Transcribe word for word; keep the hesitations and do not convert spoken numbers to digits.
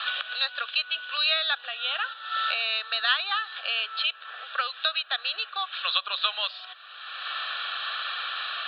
Nuestro kit incluye la playera, eh, medalla, eh, chip, un producto vitamínico. Nosotros somos